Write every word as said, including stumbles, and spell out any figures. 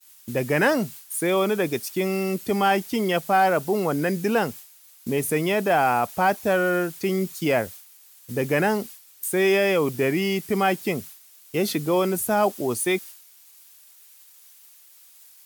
Daga nan sai wani daga cikin tumakin ya fara bin wannan dilan mai sanye da fatar tunkiyar. Daga nan sai ya yaudari tumakin, ya shiga wani saƙo sai